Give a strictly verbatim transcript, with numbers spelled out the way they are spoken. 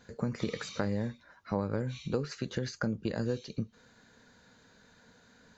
frequently expire. However, those features can be added in